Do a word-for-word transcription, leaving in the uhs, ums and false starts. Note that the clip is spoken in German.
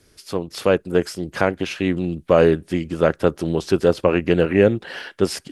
zum zweiten sechsten krankgeschrieben, weil sie gesagt hat, du musst jetzt erstmal regenerieren. Das